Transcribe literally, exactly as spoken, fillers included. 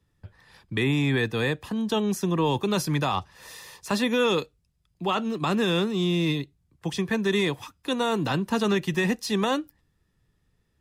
메이웨더의 판정승으로 끝났습니다. 사실 그 많은 이 복싱 팬들이 화끈한 난타전을 기대했지만